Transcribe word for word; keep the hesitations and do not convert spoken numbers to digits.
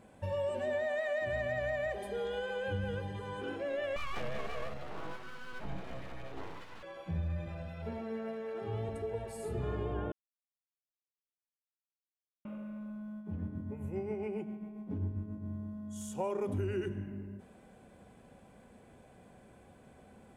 Sortez